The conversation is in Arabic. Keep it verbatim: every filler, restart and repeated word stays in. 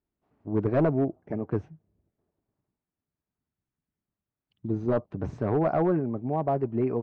واتغلبوا كانوا كسب. بالظبط، بس هو اول المجموعه بعد بلاي اوف